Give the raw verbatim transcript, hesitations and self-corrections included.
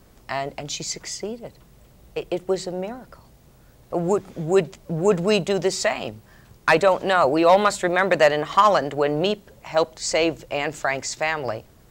and, and she succeeded. It, it was a miracle. Would, would, would we do the same? I don't know. We all must remember that in Holland, when Miep helped save Anne Frank's family,